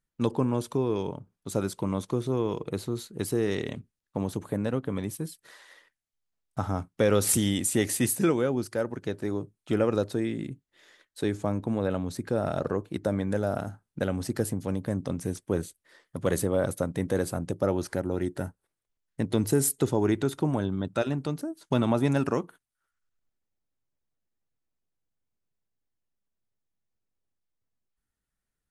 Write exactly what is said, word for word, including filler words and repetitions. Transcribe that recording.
No conozco, o sea, desconozco eso, esos, ese como subgénero que me dices. Ajá, pero si, si existe lo voy a buscar porque te digo, yo la verdad soy, soy fan como de la música rock y también de la, de la música sinfónica, entonces pues me parece bastante interesante para buscarlo ahorita. Entonces, ¿tu favorito es como el metal entonces? Bueno, más bien el rock.